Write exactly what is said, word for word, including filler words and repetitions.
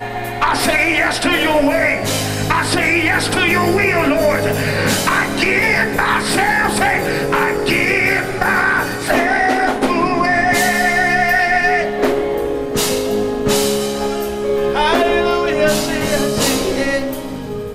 I say yes to your way. I say yes to your will, Lord. I give myself, say, I give myself away. Hallelujah, say yes, say yes.